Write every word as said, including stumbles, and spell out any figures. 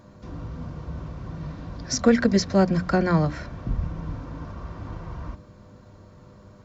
сколько бесплатных каналов